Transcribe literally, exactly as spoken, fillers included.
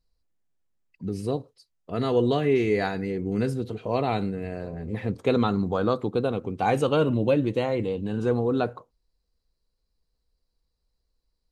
بالظبط. انا والله يعني بمناسبه الحوار عن آه، ان احنا بنتكلم عن الموبايلات وكده، انا كنت عايز اغير الموبايل بتاعي، لان انا زي ما بقول لك.